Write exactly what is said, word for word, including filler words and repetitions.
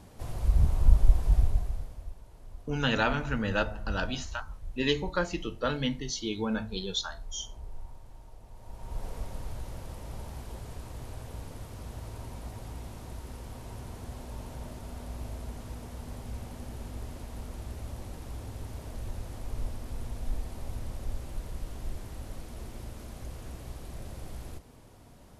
Una grave enfermedad a la vista le dejó casi totalmente ciego en aquellos años.